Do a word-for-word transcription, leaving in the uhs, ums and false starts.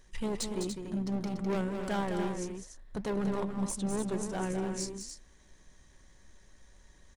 appear to be, and indeed were, diaries, but they were not Mister Milburgh's diaries.